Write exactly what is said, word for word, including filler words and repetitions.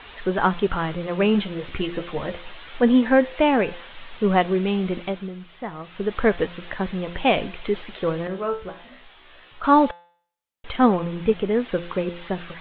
was occupied in arranging this piece of wood when he heard Fairy, who had remained in Edmund's cell for the purpose of cutting a peg to secure their rope ladder, called in a tone indicative of great suffering.